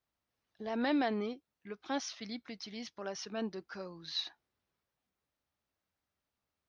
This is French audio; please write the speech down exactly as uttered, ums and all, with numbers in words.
La même année, le prince Philippe l'utilise pour la semaine de Cowes.